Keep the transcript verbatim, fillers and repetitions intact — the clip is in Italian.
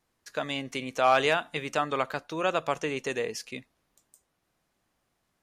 in Italia, evitando la cattura da parte dei tedeschi.